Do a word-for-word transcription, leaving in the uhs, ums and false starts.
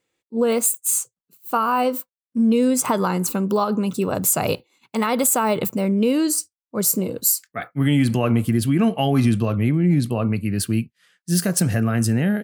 lists five news headlines from BlogMickey website, and I decide if they're news or snooze. Right. We're going to use BlogMickey this week. We don't always use BlogMickey. We're going to use BlogMickey this week. This has got some headlines in there.